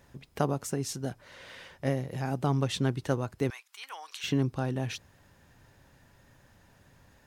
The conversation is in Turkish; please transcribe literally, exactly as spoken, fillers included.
Bir tabak sayısı da e, adam başına bir tabak demek değil, on kişinin paylaştığı